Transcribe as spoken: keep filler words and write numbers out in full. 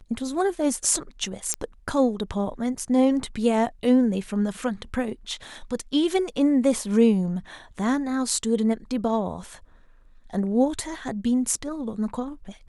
It was one of those sumptuous but cold apartments known to Pierre only from the front approach, but even in this room there now stood an empty bath, and water had been spilled on the carpet.